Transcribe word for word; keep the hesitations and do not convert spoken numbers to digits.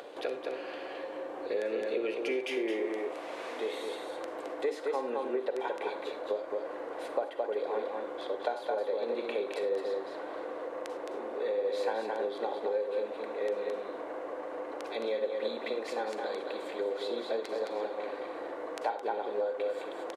Um, it was due to this. This comes with the package, but I forgot to put it on. So that's why the indicators uh, sound was not working. Um, any other beeping sound, like if your seatbelt is on, that will not work. If